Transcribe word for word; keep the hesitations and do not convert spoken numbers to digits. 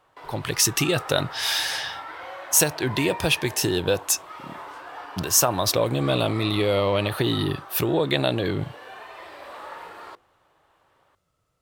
komplexiteten. Sett ur det perspektivet, sammanslagningen mellan miljö- och energifrågorna nu